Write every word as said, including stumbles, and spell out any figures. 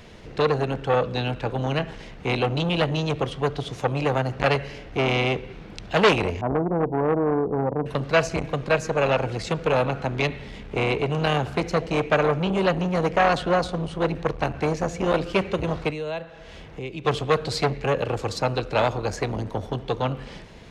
sectores de, nuestro, de nuestra comuna, eh, los niños y las niñas, por supuesto, sus familias van a estar eh, alegres, alegres de poder eh, reencontrarse y encontrarse para la reflexión, pero además también eh, en una fecha que para los niños y las niñas de cada ciudad son súper importantes. Ese ha sido el gesto que hemos querido dar eh, y por supuesto siempre reforzando el trabajo que hacemos en conjunto con